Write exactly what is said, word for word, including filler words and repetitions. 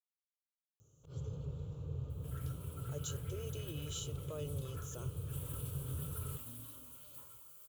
а четыре ищет больница.